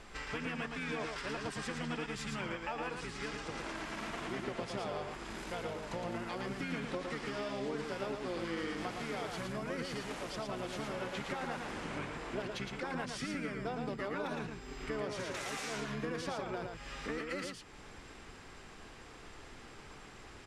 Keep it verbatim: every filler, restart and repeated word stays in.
Venía metido en la posición número diecinueve. A ver si es cierto. Esto pasaba, claro, con Aventino, que quedaba vuelta el auto de Matías en Nolesi, pasaba en la zona de la chicana. Las chicanas siguen dando que hablar. ¿Qué va a hacer? Hay que enderezarla. Es